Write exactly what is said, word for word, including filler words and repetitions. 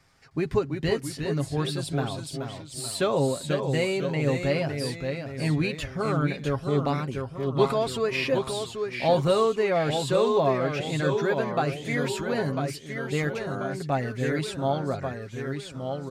We put we bits, put, we put in the horses' in the horses mouths, mouths so, so that they, that may, they obey may us, obey us, and we turn, and we their, turn whole body. their whole body. Look also at ships. Also at ships. Although they are Although so large are and are driven by fierce winds, they are turned by a very small rudder.